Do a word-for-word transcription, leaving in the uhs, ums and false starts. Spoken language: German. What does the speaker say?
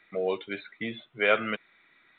Malt Whiskys werden mit